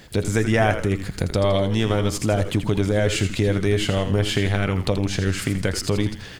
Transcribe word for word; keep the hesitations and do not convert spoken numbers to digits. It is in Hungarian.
Tehát ez egy játék, tehát a, nyilván azt látjuk, hogy az első kérdés, a Mesélj három tanulságos fintech sztorit,